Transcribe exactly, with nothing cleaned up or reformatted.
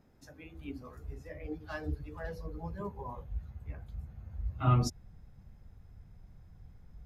disabilities, or is there any kind of difference on the model, or yeah? Um,